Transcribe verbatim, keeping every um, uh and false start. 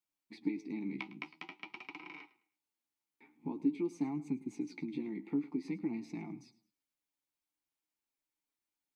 text-based animations. While digital sound synthesis can generate perfectly synchronized sounds,